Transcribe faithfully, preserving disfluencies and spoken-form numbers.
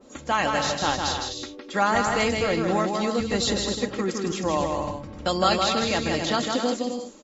Stylish touch. Drive safer and more fuel efficient with the cruise control. The luxury of an adjustable